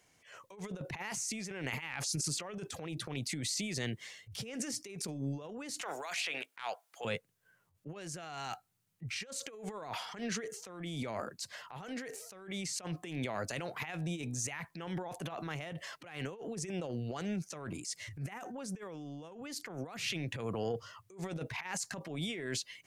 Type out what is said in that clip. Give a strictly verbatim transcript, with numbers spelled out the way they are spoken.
Over the past season and a half, since the start of the twenty twenty-two season, Kansas State's lowest rushing output was uh, just over one hundred thirty yards, one hundred thirty something yards. I don't have the exact number off the top of my head, but I know it was in the one thirties. That was their lowest rushing total over the past couple years,